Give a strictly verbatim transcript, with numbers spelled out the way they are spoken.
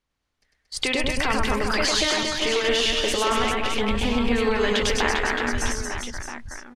Students come from Christian, Jewish, Islamic, and Hindu religious backgrounds.